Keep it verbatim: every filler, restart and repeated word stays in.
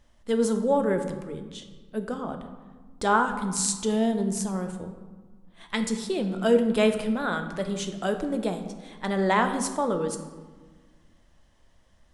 There was a warder of the bridge, a god, dark and stern and sorrowful. And to him Odin gave command that he should open the gate and allow his followers